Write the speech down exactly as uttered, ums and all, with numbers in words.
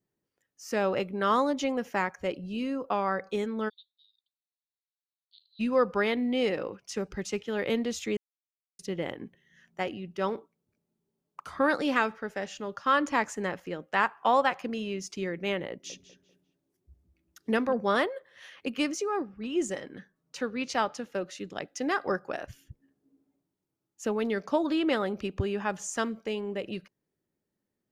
So acknowledging the fact that you are in learning, you are brand new to a particular industry that you're interested in, that you don't currently have professional contacts in that field, that all that can be used to your advantage. Number one, it gives you a reason to reach out to folks you'd like to network with. So when you're cold emailing people, you have something that you can